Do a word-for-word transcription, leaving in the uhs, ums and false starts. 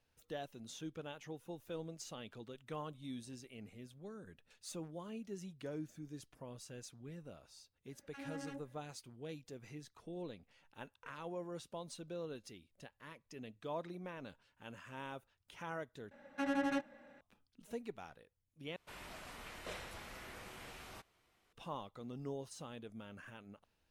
death, and supernatural fulfillment cycle that God uses in His Word. So why does He go through this process with us? It's because of the vast weight of His calling and our responsibility to act in a godly manner and have character. Think about it. The park on the north side of Manhattan.